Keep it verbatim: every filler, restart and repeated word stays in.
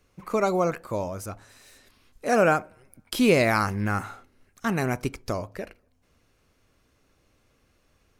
ancora qualcosa. E allora, chi è Anna? Anna è una TikToker